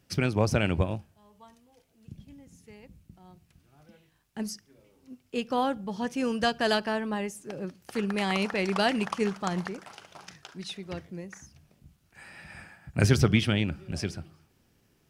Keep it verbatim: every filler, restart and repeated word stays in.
Experience बहुत सारे अनुभव। एक और बहुत ही उम्दा कलाकार हमारे फिल्म में आए पहली बार, Nikhil Pandey, which we got miss. Naseer साहब बीच में आई ना, नसीर साहब।